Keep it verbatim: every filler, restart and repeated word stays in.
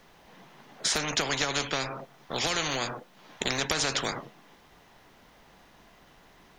Ça ne te regarde pas, rends-le-moi, il n'est pas à toi.